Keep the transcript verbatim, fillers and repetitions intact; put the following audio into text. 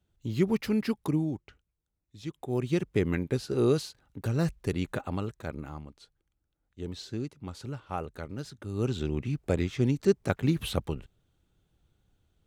یہ وٕچھن چھ کروٹھ ز کورئیر پیمنٹس ٲس غلط طریقہٕ عمل کرنہٕ آمٕژ، ییٚمہ سۭتۍ مسلہٕ حل کرنس غیر ضروری پریشانی تہٕ تکلیف سپُد۔